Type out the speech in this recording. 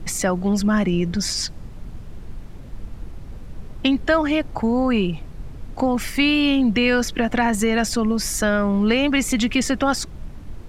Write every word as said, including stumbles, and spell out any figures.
se alguns maridos. Então recue, confie em Deus para trazer a solução. Lembre-se de que situações